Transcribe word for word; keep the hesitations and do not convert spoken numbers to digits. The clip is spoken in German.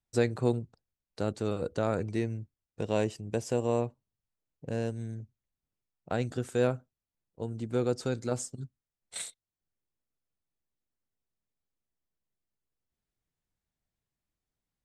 Senkung, da du da in dem Bereich ein besserer ähm, Eingriff wäre, um die Bürger zu entlasten.